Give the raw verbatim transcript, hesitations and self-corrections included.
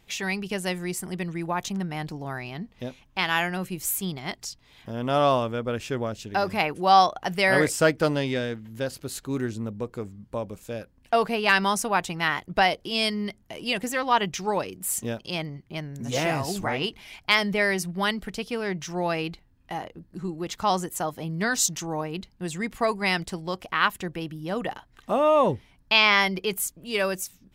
picturing, because I've recently been rewatching The Mandalorian. Yep. And I don't know if you've seen it. Uh, not all of it, but I should watch it again. Okay, well, there... I was psyched on the uh, Vespa scooters in the Book of Boba Fett. Okay, yeah, I'm also watching that. But in, you know, because there are a lot of droids yeah. in, in the yes, show, right? right? And there is one particular droid... Uh, who which calls itself a nurse droid. It was reprogrammed to look after Baby Yoda. Oh. And it's, you know, it's